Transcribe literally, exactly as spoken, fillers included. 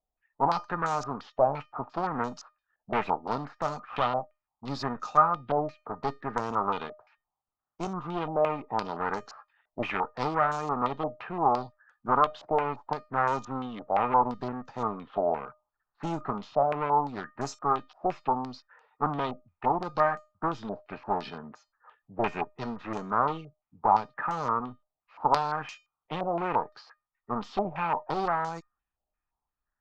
When optimizing staff performance, there's a one-stop shop using cloud-based predictive analytics. M G M A Analytics is your A I-enabled tool that upscales technology you've already been paying for, so you can silo your disparate systems and make data-backed business decisions. Visit M G M A dot com slash analytics and see how A I